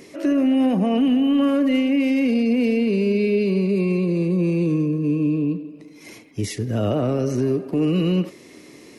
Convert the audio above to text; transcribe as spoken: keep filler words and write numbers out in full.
इस राज कुन